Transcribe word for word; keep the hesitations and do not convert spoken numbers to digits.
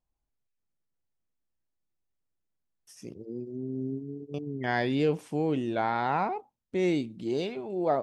Sim, aí eu fui lá, peguei o,